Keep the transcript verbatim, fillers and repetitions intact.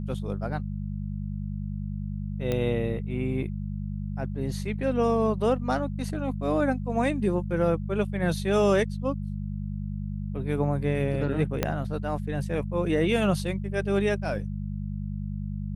trozo del bacán. Eh, y al principio los dos hermanos que hicieron el juego eran como indie, po, pero después lo financió Xbox, porque como que Claro. dijo, ya, nosotros tenemos que financiar el juego, y ahí yo no sé en qué categoría cabe.